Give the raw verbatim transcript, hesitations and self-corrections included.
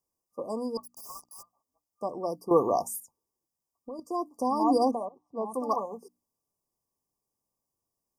for any that led to arrest. Which at the time, yes, that's a lot.